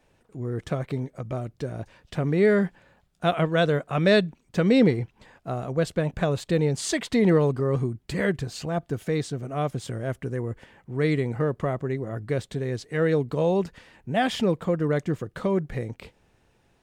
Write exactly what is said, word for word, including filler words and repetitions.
We're talking about uh, Tamir, uh, or rather Ahmed Tamimi, uh, a West Bank Palestinian sixteen-year-old girl who dared to slap the face of an officer after they were raiding her property. Our guest today is Ariel Gold, National Co-Director for Code Pink.